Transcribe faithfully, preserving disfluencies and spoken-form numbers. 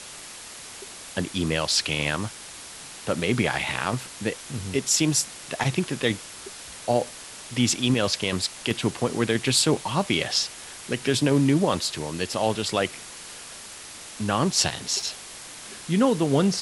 an email scam, but maybe I have. Mm-hmm. It seems, I think that they all these email scams get to a point where they're just so obvious. Like there's no nuance to them. It's all just like nonsense. You know, the ones